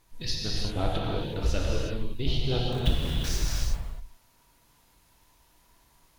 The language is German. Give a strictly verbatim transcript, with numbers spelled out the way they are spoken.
ist mit Vermarktungen nach Saarbrücken nicht lang unterwegs.